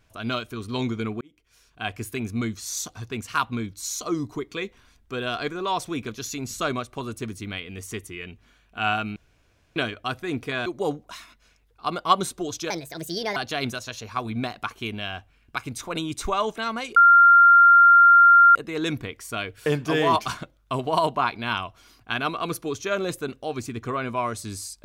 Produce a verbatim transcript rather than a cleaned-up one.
I know it feels longer than a week because uh, things move, so, things have moved so quickly. But uh, over the last week, I've just seen so much positivity, mate, in this city. And, um, you know, I think, uh, well, I'm, I'm a sports journalist. Obviously, you know that, James. That's actually how we met back in uh, back in twenty twelve now, mate, at the Olympics. So Indeed. A while, a while back now. And I'm, I'm a sports journalist, and obviously the coronavirus is